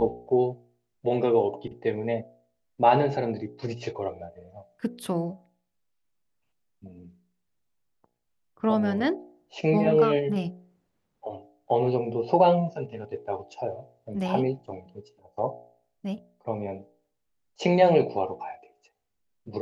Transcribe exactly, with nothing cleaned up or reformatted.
없고 뭔가가 없기 때문에 많은 사람들이 부딪힐 거란 말이에요. 그쵸. 음, 어, 그러면은 뭔가, 식량을 네, 어, 어느 정도 소강 상태가 됐다고 쳐요. 한 네, 삼 일 정도 지나서. 네. 그러면 식량을 구하러 가야 돼, 이제. 물